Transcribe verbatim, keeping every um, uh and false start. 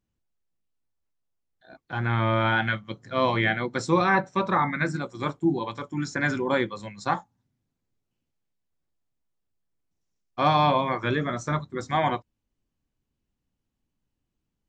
انا انا بك... اه يعني بس هو قعد فتره عم نزل افاتار اتنين، افاتار اتنين لسه نازل قريب اظن، صح؟ اه اه اه غالبا، اصل انا كنت بسمعه وانا